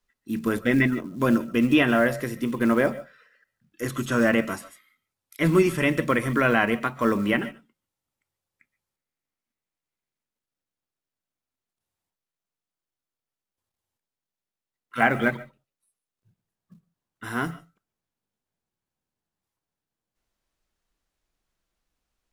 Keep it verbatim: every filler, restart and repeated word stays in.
Y pues venden, bueno, vendían, la verdad es que hace tiempo que no veo, he escuchado de arepas. Es muy diferente, por ejemplo, a la arepa colombiana. Claro, claro. Ajá.